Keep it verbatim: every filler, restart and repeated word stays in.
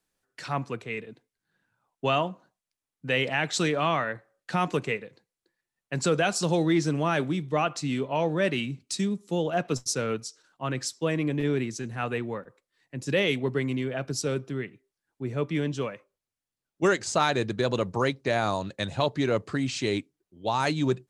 complicated. Well, they actually are complicated. And so that's the whole reason why we brought to you already two full episodes on explaining annuities and how they work. And today we're bringing you episode three. We hope you enjoy. We're excited to be able to break down and help you to appreciate why you would